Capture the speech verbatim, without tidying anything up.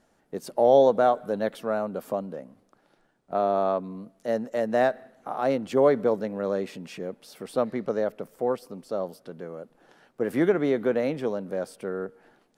It's all about the next round of funding. Um, and, and that, I enjoy building relationships. For some people, they have to force themselves to do it. But if you're going to be a good angel investor,